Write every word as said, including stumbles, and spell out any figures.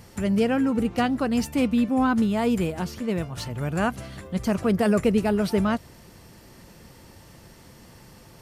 Prendieron lubricán con este vivo a mi aire. Así debemos ser, ¿verdad? No echar cuenta en lo que digan los demás.